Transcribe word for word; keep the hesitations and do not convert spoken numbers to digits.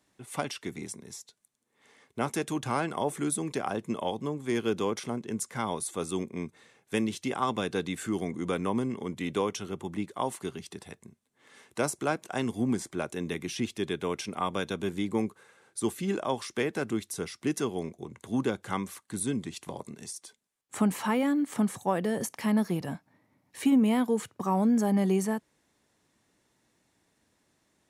falsch gewesen ist. Nach der totalen Auflösung der alten Ordnung wäre Deutschland ins Chaos versunken, wenn nicht die Arbeiter die Führung übernommen und die Deutsche Republik aufgerichtet hätten. Das bleibt ein Ruhmesblatt in der Geschichte der deutschen Arbeiterbewegung, so viel auch später durch Zersplitterung und Bruderkampf gesündigt worden ist. Von Feiern, von Freude ist keine Rede. Vielmehr ruft Braun seine Leser